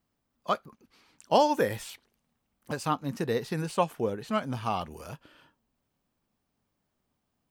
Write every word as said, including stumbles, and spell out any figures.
I, all this that's happening today, it's in the software, it's not in the hardware.